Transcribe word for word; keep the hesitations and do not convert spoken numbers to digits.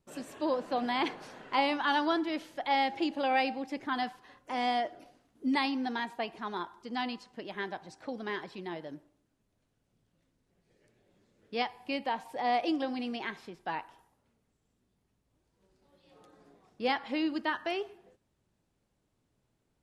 Some sports on there, um, and I wonder if uh, people are able to kind of uh, name them as they come up. No need to put your hand up, just call them out as you know them. Yep, good. That's uh, England winning the Ashes back. Yep, who would that be?